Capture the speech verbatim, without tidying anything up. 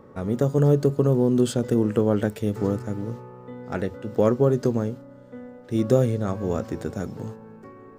আমি তখন হয়তো কোনো বন্ধুর সাথে উল্টোপাল্টা খেয়ে পড়ে থাকবো, আর একটু পরপরই তোমায় হৃদয়হীন অপবাদ দিতে থাকবো।